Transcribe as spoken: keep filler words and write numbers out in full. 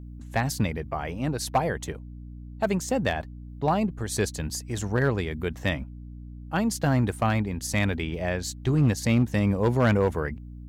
fascinated by, and aspire to. Having said that, blind persistence is rarely a good thing. Einstein defined insanity as doing the same thing over and over again